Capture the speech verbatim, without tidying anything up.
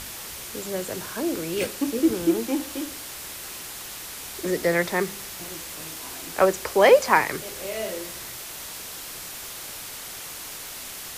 Susan knows I'm hungry. Mm-hmm. Is it dinner time? It is playtime. Oh, it's playtime. It is.